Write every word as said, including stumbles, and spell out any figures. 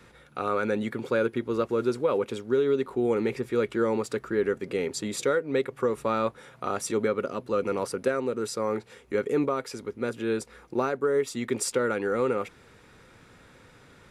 Um, and then you can play other people's uploads as well, which is really, really cool, and it makes it feel like you're almost a creator of the game. So you start and make a profile, uh, so you'll be able to upload and then also download other songs. You have inboxes with messages, libraries, so you can start on your own.